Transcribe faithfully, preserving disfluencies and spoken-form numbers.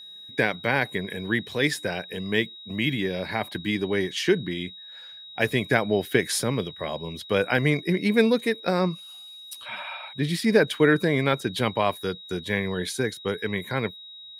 that back and, and replace that and make media have to be the way it should be, I think that will fix some of the problems. But I mean, even look at, um, did you see that Twitter thing? And not to jump off the, the January sixth, but I mean, kind of